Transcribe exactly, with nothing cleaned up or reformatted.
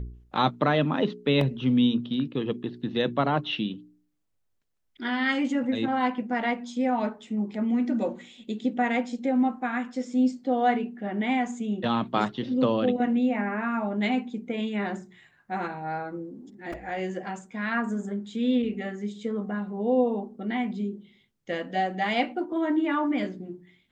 A praia mais perto de mim aqui, que eu já pesquisei, é Paraty. Ah, eu já ouvi Aí, falar que Paraty é ótimo, que é muito bom. E que Paraty tem uma parte assim histórica, né? Assim, tem uma parte estilo histórica. colonial, né? Que tem as, a- a- as, as casas antigas, estilo barroco, né? De, da, da, da época colonial mesmo.